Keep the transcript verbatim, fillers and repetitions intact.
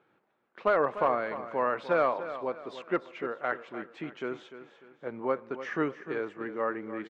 clarifying for ourselves what the Scripture actually teaches and what the truth is regarding these